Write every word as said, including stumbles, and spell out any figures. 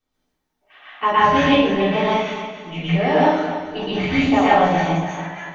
Après une maîtresse du cœur, il prit sa retraite.